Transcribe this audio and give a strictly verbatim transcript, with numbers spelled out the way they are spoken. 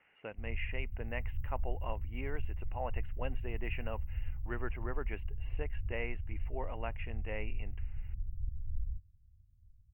that may shape the next couple of years. It's a Politics Wednesday edition of River to River, just six days before Election Day in